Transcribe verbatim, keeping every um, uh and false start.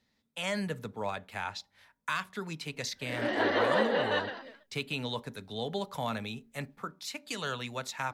end of the broadcast after we take a scan around the world, taking a look at the global economy and particularly what's happening